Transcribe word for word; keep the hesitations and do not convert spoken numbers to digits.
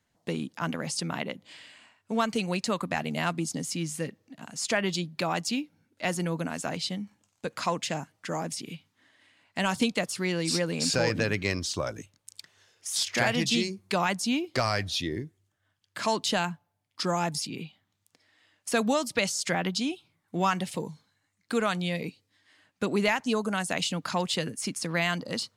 be underestimated. One thing we talk about in our business is that uh, strategy guides you as an organisation, but culture drives you. And I think that's really, really important. Say that again slowly. Strategy, Strategy guides you. Guides you. Culture drives you. So world's best strategy, wonderful, good on you. But without the organisational culture that sits around it,